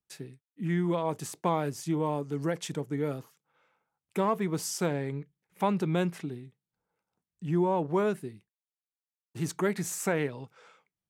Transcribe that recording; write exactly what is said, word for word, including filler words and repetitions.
You are despised, you are the wretched of the earth. Garvey was saying, fundamentally, you are worthy. His greatest sale